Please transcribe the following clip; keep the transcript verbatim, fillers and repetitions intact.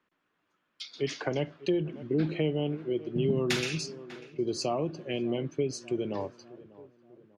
It connected Brookhaven with New Orleans to the south and Memphis to the north.